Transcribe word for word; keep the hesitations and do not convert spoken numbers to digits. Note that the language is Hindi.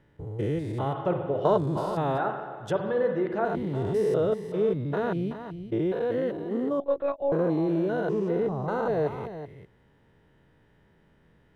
आकर बहुत गुस्सा आया जब मैंने देखा कि